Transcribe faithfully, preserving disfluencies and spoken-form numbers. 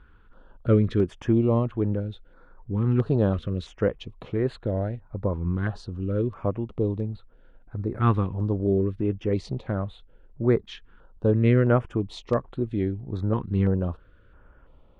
owing to its two large windows, one looking out on a stretch of clear sky above a mass of low huddled buildings, and the other on the wall of the adjacent house, which, though near enough to obstruct the view, was not near enough.